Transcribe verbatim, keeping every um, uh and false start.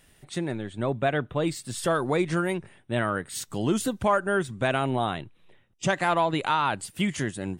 And there's no better place to start wagering than our exclusive partners, BetOnline. Check out all the odds, futures, and